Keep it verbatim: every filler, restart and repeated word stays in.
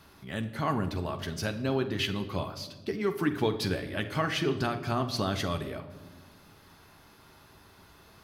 And car rental options at no additional cost. Get your free quote today at carshield dot com slash audio.